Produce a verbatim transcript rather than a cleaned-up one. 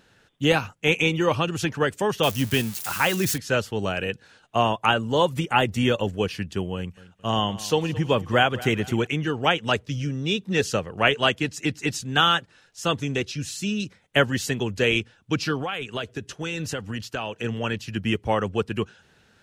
Yeah, and, and you're one hundred percent correct. First off, you've been highly successful at it. Uh, I love the idea of what you're doing. Um, so many people have gravitated to it, and you're right. Like the uniqueness of it, right? Like it's it's it's not something that you see every single day. But you're right. Like the Twins have reached out and wanted you to be a part of what they're doing.